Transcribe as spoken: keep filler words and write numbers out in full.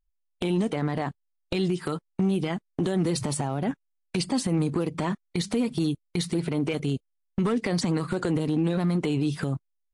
Él no te amará. Él dijo, mira, ¿dónde estás ahora? Estás en mi puerta, estoy aquí, estoy frente a ti. Volcan se enojó con Daryl nuevamente y dijo,